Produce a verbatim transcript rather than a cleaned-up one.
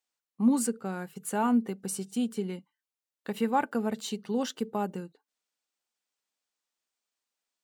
Музыка, официанты, посетители. Кофеварка ворчит, ложки падают.